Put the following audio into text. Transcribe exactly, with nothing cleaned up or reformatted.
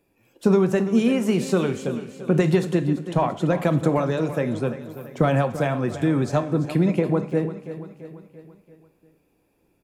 So there was an easy solution, but they just didn't talk. So that comes to one of the other things that try and help families do, is help them communicate what they...